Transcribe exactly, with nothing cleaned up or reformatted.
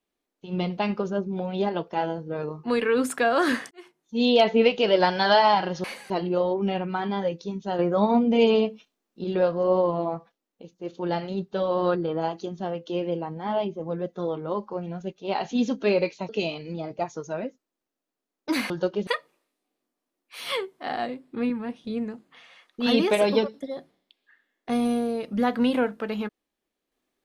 Se inventan cosas muy alocadas luego. Muy rebuscado. Sí, así de que de la nada resulta que salió una hermana de quién sabe dónde y luego este fulanito le da quién sabe qué de la nada y se vuelve todo loco y no sé qué. Así súper exacto que ni al caso, ¿sabes? Resultó que Ay, me imagino. sí, ¿Cuál es pero yo, otra? Eh, Black Mirror, por ejemplo.